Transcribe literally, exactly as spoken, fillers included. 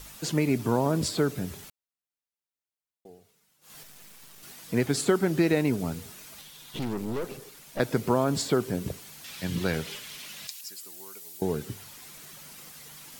Jesus made a bronze serpent. And if a serpent bit anyone, he would look at the bronze serpent and live. This is the word of the Lord.